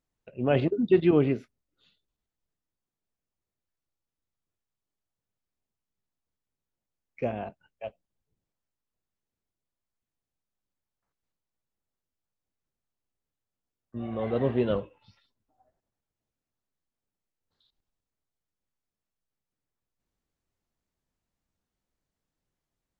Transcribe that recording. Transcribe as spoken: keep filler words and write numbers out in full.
Imagina no dia de hoje isso. Cara, não, ainda não vi, não.